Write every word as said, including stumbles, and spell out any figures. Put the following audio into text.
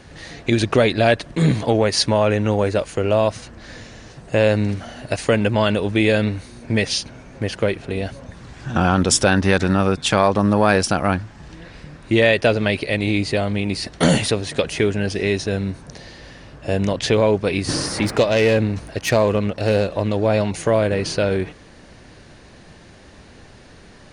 He was a great lad, always smiling, always up for a laugh. Um, a friend of mine that will be um, missed, missed gratefully, yeah. I understand he had another child on the way, is that right? Yeah, it doesn't make it any easier. I mean, he's he's obviously got children as it is, um, um, not too old, but he's he's got a um, a child on uh, on the way on Friday, so